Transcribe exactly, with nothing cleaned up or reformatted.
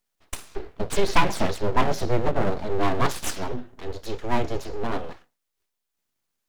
The two sensors were relatively liberal in their mass swim and degraded none.